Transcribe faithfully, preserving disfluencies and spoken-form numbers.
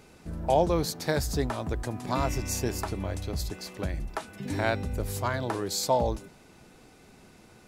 All those testing on the composite system I just explained had the final result